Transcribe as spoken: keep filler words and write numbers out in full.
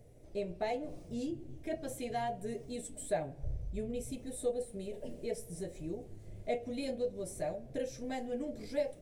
empenho e capacidade de execução. E o município soube assumir esse desafio, acolhendo a doação, transformando-a num projeto